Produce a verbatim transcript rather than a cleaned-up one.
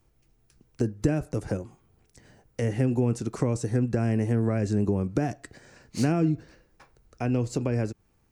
the death of him and him going to the cross and him dying and him rising and going back. Now you, I know somebody has